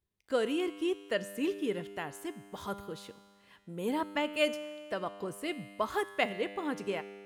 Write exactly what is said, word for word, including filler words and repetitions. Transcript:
Courier کی ترسیل کی رفتار سے بہت خوش ہوں۔ میرا پیکیج توقع سے بہت پہلے پہنچ گیا!